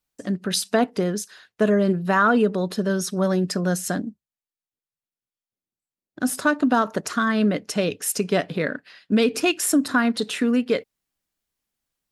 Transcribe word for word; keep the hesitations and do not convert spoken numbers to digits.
and perspectives that are invaluable to those willing to listen. Let's talk about the time it takes to get here. It may take some time to truly get